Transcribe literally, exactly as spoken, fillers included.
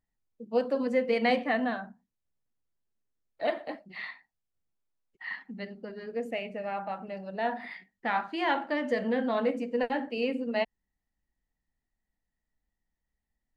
वो तो मुझे देना ही था ना। बिल्कुल बिल्कुल सही जवाब आपने बोला। काफी आपका जनरल नॉलेज इतना तेज, मैं